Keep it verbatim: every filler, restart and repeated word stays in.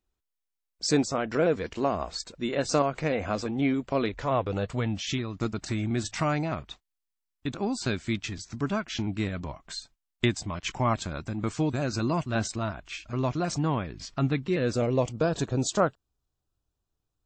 Since I drove it last, the S R K has a new polycarbonate windshield that the team is trying out. It also features the production gearbox. It's much quieter than before, there's a lot less latch, a lot less noise, and the gears are a lot better constructed.